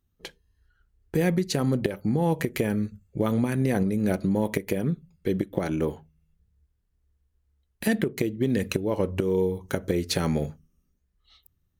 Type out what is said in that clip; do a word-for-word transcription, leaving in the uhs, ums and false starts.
Pe abicamo dek mo keken wang man niang ni ngat mo keken pe bikwalo. Ento kec bine ki woko do ka pe icamo.